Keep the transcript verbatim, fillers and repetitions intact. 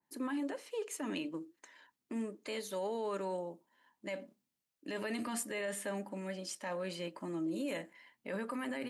Uma renda fixa, amigo. Um tesouro, né? Levando em consideração como a gente está hoje a economia, eu recomendaria